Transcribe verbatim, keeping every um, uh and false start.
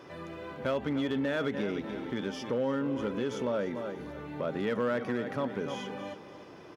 helping you to navigate through the storms of this life by the ever-accurate compass